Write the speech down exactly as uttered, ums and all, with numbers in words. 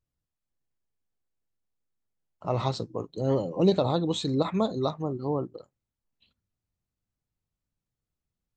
على حسب برضه يعني. اقول لك على حاجه، بص، اللحمه اللحمه اللي هو ال-